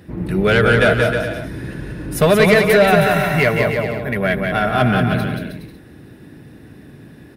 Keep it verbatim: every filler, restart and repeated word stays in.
Do whatever it does. So let me get, uh, yeah, well, anyway, uh, I'm not